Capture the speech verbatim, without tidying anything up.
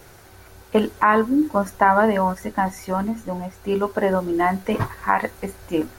El álbum constaba de once canciones de un estilo predominantemente hardstyle.